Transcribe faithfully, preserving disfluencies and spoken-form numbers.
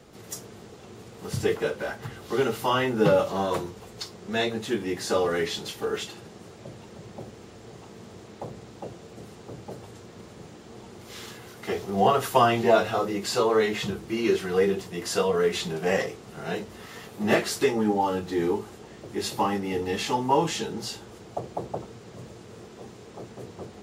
let's take that back. We're going to find the um, magnitude of the accelerations first. Okay, we want to find out how the acceleration of B is related to the acceleration of A. All right. Next thing we want to do is find the initial motions